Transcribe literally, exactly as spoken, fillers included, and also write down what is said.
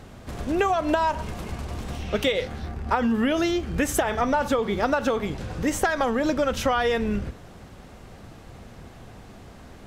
No, I'm not. Okay, I'm really, this time, I'm not joking. I'm not joking. This time, I'm really gonna try and...